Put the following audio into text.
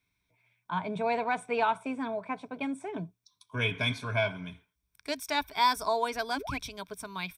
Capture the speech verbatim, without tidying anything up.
Uh, enjoy the rest of the off season, and we'll catch up again soon. Great. Thanks for having me. Good stuff, as always. I love catching up with some of my